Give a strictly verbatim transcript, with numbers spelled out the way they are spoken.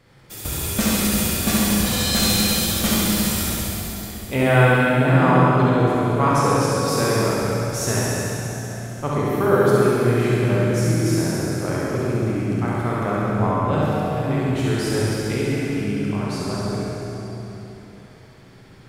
And now I'm going to go through the process of setting up send. Okay, first I need to make sure that I can see the send by clicking the icon down in the bottom left and making sure it says A P are selected.